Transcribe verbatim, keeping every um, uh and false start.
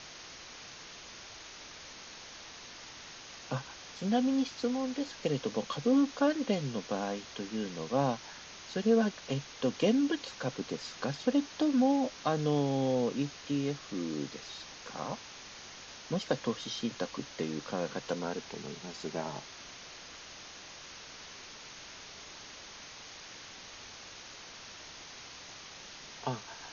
あ、ちなみに質問ですけれども、株関連の場合というのは、それは、えっと、現物株ですか？それとも、あの、イーティーエフ ですか？もしくは投資信託っていう考え方もあると思いますが、あ、